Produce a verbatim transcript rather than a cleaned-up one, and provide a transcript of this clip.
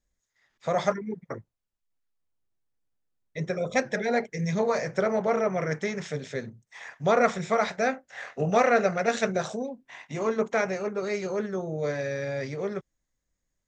فراح رموه بره. انت لو خدت بالك ان هو اترمى بره مرتين في الفيلم، مره في الفرح ده، ومره لما دخل لاخوه يقول له بتاع ده، يقول له ايه، يقول له آه، يقول له